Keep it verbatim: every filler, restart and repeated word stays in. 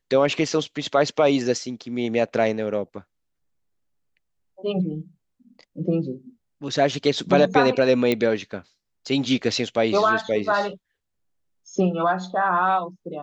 Então, acho que esses são os principais países, assim, que me, me atraem na Europa. Entendi, entendi. Você acha que isso vale a Você pena ir sabe, para Alemanha e Bélgica? Você indica, assim, os países, eu os dois acho que países. vale. Sim, eu acho que a Áustria,